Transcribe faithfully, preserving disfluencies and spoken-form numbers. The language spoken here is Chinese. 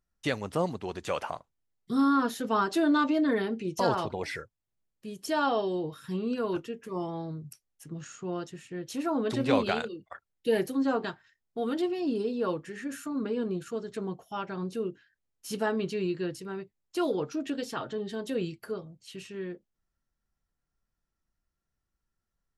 见过这么多的教堂，啊，是吧？就是那边的人比到处较都是比较很有这种怎么说，就是其实我们这宗教感。边也有对宗教感，我们这边也有，只是说没有你说的这么夸张，就几百米就一个，几百米就我住这个小镇上就一个，其实